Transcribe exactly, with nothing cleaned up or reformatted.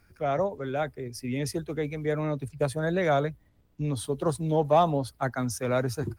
claro, ¿verdad? Que si bien es cierto que hay que enviar unas notificaciones legales, nosotros no vamos a cancelar ese,